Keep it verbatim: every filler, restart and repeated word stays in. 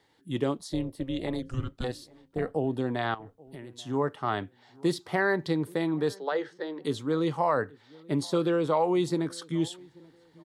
You don't seem to be any good at this. They're older now, and it's your time. This parenting thing, this life thing is really hard. And so there is always an excuse.